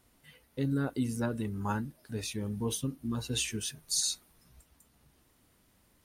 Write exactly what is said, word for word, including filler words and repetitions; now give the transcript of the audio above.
En la isla de Man creció en Boston, Massachusetts.